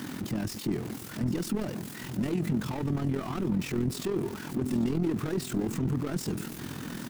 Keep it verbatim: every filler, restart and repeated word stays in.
Cast Q. And guess what? Now you can call them on your auto insurance too, with the Name Your Price tool from Progressive.